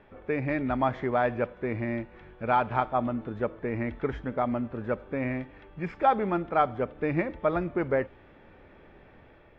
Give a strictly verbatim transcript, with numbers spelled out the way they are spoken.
जपते हैं, नमः शिवाय जपते हैं, राधा का मंत्र जपते हैं, कृष्ण का मंत्र जपते हैं, जिसका भी मंत्र आप जपते हैं, पलंग पे बैठ